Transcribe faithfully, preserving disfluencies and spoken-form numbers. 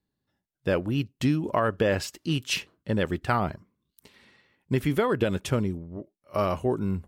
that we do our best each and every time. And if you've ever done a Tony uh, Horton